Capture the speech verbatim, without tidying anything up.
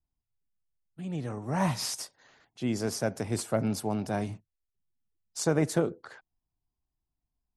We need a rest, Jesus said to his friends one day. So they took